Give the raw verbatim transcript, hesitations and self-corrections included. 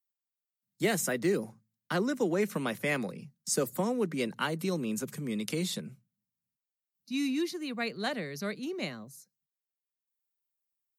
Yes, I do. I live away from my family, so phone would be an ideal means of communication. Do you usually write letters or emails?